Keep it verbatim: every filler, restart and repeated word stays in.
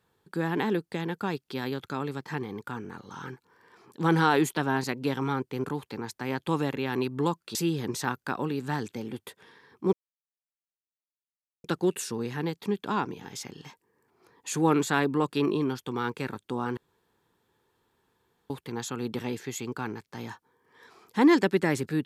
Kyllähän älykkäänä kaikkia, jotka olivat hänen kannallaan. Vanhaa ystäväänsä Germantin ruhtinasta ja toveriani Blokki siihen saakka oli vältellyt, mutta kutsui hänet nyt aamiaiselle. Suon sai Blokin innostumaan kerrottuaan. Ruhtinas oli Dreyfusin kannattaja. Häneltä pitäisi pyytää